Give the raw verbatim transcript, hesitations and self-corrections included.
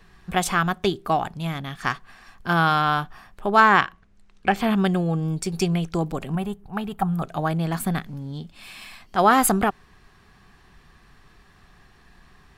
ประชามติก่อนเนี่ยนะคะเอ่อเพราะว่ารัฐธรรมนูญจริงๆในตัวบทไม่ได้ไม่ได้กำหนดเอาไว้ในลักษณะนี้แต่ว่าสำหรับ